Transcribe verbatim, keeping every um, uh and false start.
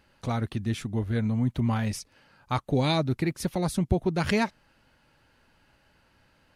claro que deixa o governo muito mais acuado. Eu queria que você falasse um pouco da reação